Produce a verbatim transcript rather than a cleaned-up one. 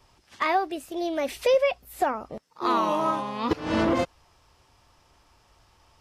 I will be singing my favorite song. Aww.